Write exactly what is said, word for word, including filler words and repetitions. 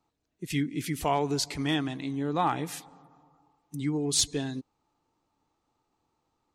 If you, if you follow this commandment in your life, you will spend